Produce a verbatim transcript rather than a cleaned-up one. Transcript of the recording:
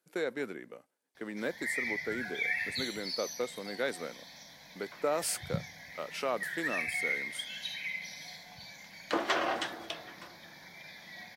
tajā biedrībā, ka viņi netic varbūt tā ideja. Mēs negribam tādu personīgi aizvainot. Bet tas, ka šāds finansējums